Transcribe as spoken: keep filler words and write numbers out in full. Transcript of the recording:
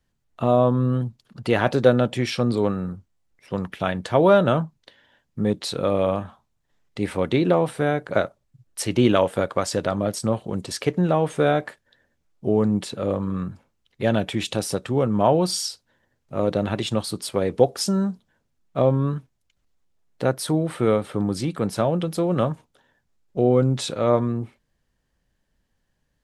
Ähm, der hatte dann natürlich schon so einen, so einen kleinen Tower, ne? Mit äh, D V D-Laufwerk, äh, C D-Laufwerk war es ja damals noch und Diskettenlaufwerk und ähm, ja, natürlich Tastatur und Maus. Äh, dann hatte ich noch so zwei Boxen ähm, dazu für, für Musik und Sound und so, ne? Und ähm,